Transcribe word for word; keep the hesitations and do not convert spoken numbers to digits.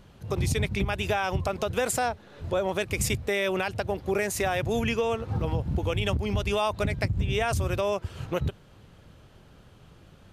Condiciones climáticas un tanto adversas, podemos ver que existe una alta concurrencia de público, los puconinos muy motivados con esta actividad, sobre todo nuestros